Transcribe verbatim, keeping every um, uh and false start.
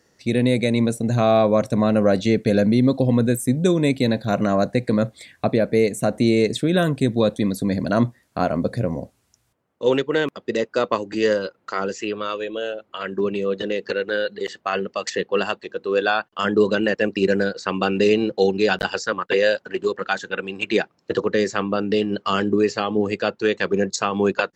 තීරණය ගැනීම සඳහා වර්තමාන රජයේ පෙළඹීම කොහොමද සිද්ධ වුණේ කියන කාරණාවත් එක්කම අපි අපේ සතියේ ශ්‍රී ලාංකේය පුවත් විමසුම එහෙමනම් ආරම්භ කරමු. ඔව් නිපුණ අපි දැක්කා පහුගිය කාල සීමාවෙම ආණ්ඩුව නියෝජනය කරන දේශපාලන පක්ෂ එකොළහක් එකතු වෙලා ආණ්ඩුව ගන්න ඇතැම් තීරණ සම්බන්ධයෙන් ඔවුන්ගේ අදහස මතය ඍජුව ප්‍රකාශ කරමින් හිටියා. එතකොට ඒ සම්බන්ධයෙන් ආණ්ඩුවේ සාමූහිකත්වයේ කැබිනට් සාමූහිකත්වය